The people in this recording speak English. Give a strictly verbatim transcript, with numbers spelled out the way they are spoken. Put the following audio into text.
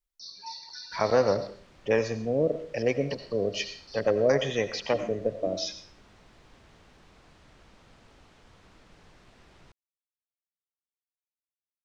However, there is a more elegant approach that avoids the extra filter pass.